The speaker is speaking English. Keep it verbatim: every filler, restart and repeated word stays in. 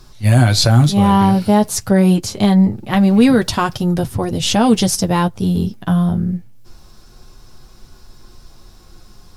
Yeah, it sounds yeah, like it. Yeah, that's great. And I mean, we were talking before the show just about the um,